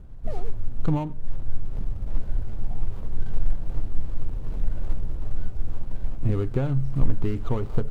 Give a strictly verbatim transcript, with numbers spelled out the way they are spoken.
Come on. Here we go. Got my decoy clip